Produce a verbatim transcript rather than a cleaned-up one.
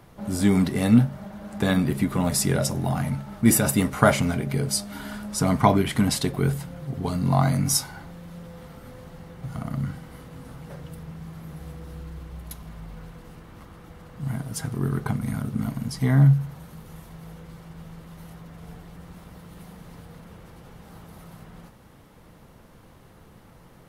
zoomed in than if you can only see it as a line. At least that's the impression that it gives. So I'm probably just going to stick with one lines. Um, all right, let's have a river coming out of the mountains here.